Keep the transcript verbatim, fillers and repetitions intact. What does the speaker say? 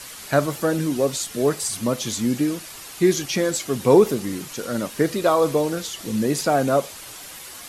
Have a friend who loves sports as much as you do? Here's a chance for both of you to earn a fifty dollars bonus when they sign up